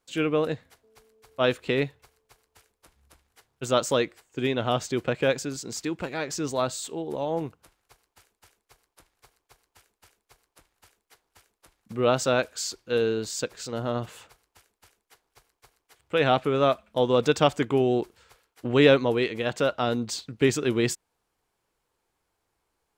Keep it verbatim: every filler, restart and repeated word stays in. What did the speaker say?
durability? five K. Because that's like three and a half steel pickaxes, and steel pickaxes last so long. Brass axe is six and a half. Pretty happy with that, although I did have to go way out my way to get it, and basically waste